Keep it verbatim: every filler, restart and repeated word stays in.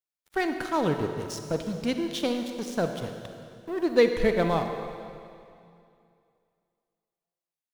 Friend colored at this, but he didn't change the subject. Where did they pick him up?